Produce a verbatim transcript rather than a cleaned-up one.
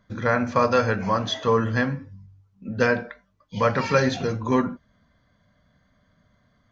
His grandfather had once told him that butterflies were good